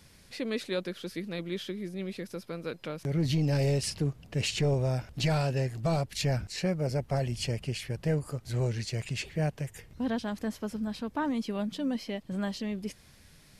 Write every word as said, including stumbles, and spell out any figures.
Się myśli o tych wszystkich najbliższych i z nimi się chce spędzać czas. Rodzina jest tu, teściowa, dziadek, babcia. Trzeba zapalić jakieś światełko, złożyć jakiś kwiatek. Wyrażam w ten sposób naszą pamięć i łączymy się z naszymi bliskimi.